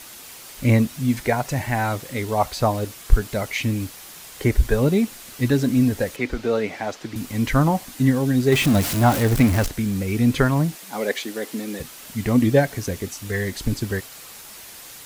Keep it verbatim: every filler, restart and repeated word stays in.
And you've got to have a rock solid production capability. It doesn't mean that that capability has to be internal in your organization. Like, not everything has to be made internally. I would actually recommend that you don't do that, because that gets very expensive very